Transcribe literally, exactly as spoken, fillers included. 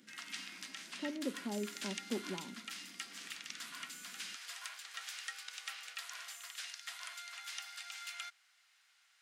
Tell me the price of Tốc Lòng.